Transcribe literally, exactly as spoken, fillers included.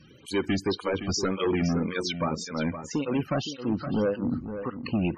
projetistas que vais passando ali nesse espaço, não é? Sim, ali faz tudo. Porquê?